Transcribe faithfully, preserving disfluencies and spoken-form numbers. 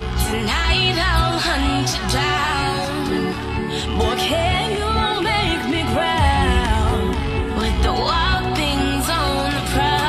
Tonight I'll hunt you down. Boy, can you make me cry with the wilding